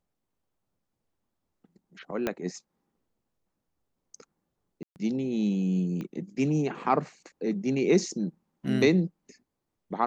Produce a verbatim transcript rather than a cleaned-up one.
مش هقول لك اسم. اديني اديني حرف، اديني اسم مم. بنت